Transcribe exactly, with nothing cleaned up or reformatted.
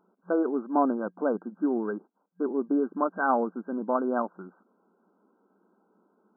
Say it was money, a plate, or jewelry, it would be as much ours as anybody else's.